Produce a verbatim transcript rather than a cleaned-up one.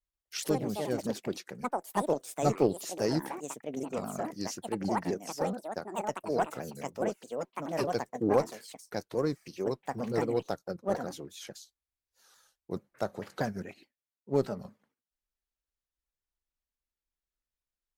Что-нибудь связанное с почками. На полке стоит. На полке стоит. Если приглядеться. Если приглядеться. Это кот, который пьет. Это кот, который пьет. Наверное, вот так надо показывать сейчас. Вот так вот камерой. Вот оно.